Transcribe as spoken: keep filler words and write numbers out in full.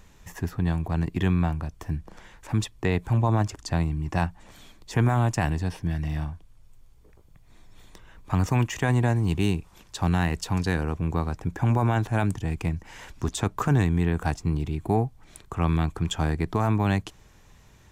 소년과는 이름만 같은 삼십 대의 평범한 직장인입니다. 실망하지 않으셨으면 해요. 방송 출연이라는 일이 저나 애청자 여러분과 같은 평범한 사람들에겐 무척 큰 의미를 가진 일이고, 그런 만큼 저에게 또 한 번의